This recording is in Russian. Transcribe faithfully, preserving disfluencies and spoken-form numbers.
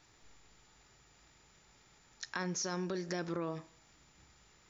ансамбль добро